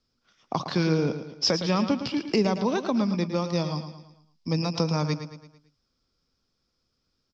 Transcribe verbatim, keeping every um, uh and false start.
Alors que ça devient un peu plus élaboré quand même, les burgers, hein. Maintenant, t'en as avec